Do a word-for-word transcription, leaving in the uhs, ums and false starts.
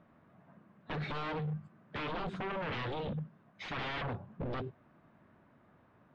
ਅਖੀਰ ਟੈਲੀਫੋਨ ਰਾਹੀਂ ਸ਼ਰਾਬ ਦਿੱਤੀ।